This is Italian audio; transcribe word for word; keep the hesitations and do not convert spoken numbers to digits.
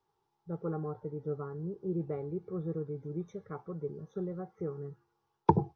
Dopo la morte di Giovanni, i ribelli posero dei giudici a capo della sollevazione.